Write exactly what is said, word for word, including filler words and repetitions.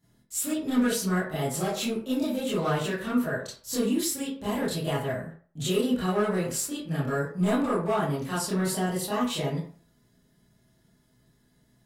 Sleep Number smart beds let you individualize your comfort, so you sleep better together. J D Power ranks Sleep Number number one in customer satisfaction